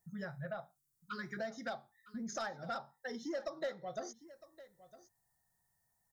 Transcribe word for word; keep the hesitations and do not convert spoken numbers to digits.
กูอยากได้แบบอะไรก็ได้ที่แบบมึงใส่แล้วแบบไอ้เหี้ยต้องเด่นกว่าเจ้าเหี้ยต้องเด่นกว่าเจ้า